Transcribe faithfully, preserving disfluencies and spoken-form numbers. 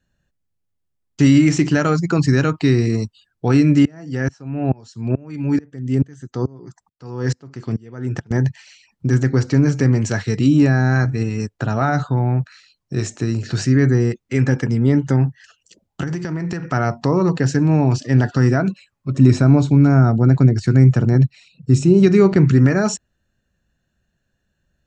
Sí, sí, claro, es que considero que hoy en día ya somos muy, muy dependientes de todo, todo esto que conlleva el Internet, desde cuestiones de mensajería, de trabajo, este, inclusive de entretenimiento. Prácticamente para todo lo que hacemos en la actualidad utilizamos una buena conexión a Internet. Y sí, yo digo que en primeras